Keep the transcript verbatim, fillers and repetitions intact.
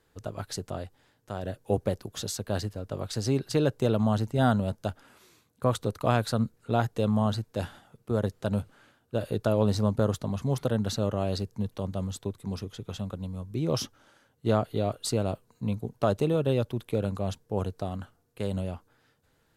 käsiteltäväksi tai taideopetuksessa käsiteltäväksi. Ja sille tielle mä oon sitten jäänyt, että kaksituhattakahdeksan lähtien mä oon sitten pyörittänyt, tai olin silloin perustamassa Mustarinta-seuraa ja sitten nyt on tämmöisessä tutkimusyksikössä, jonka nimi on BIOS. Ja, ja siellä niin kuin taiteilijoiden ja tutkijoiden kanssa pohditaan keinoja